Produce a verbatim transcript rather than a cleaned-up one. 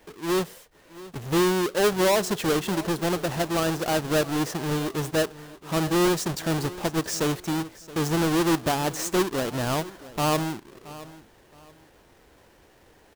with the overall situation, because one of the headlines I've read recently is that Honduras, in terms of public safety, is in a really bad state right now. Um,